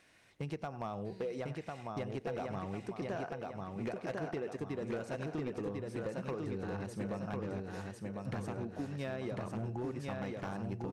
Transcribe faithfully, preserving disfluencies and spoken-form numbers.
yang kita mau, eh, yang kita mau, yang kita nggak mau itu kita kita nggak mau, nggak kita tidak cukup tidak jelasan itu gitu loh. Tidak jelas kalau jelas memang ada memang dasar hukumnya yang dasar hukumnya disampaikan gitu.